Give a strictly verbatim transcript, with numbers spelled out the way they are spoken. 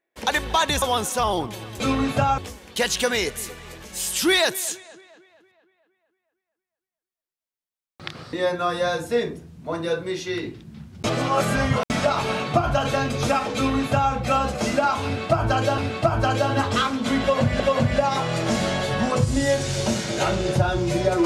And the baddest one sound. Catch commit. Straight. Ilyen a jelzint, mondjad Misi. Patadan, Sharknoizar, Godzilla. Patadan, patadan, angry gorilla. Good meal, long time we are